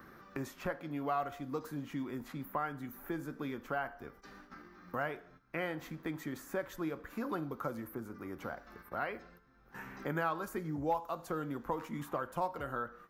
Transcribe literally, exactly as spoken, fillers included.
is checking you out, or she looks at you and she finds you physically attractive, right? And she thinks you're sexually appealing because you're physically attractive, right? And now let's say you walk up to her and you approach her, you start talking to her,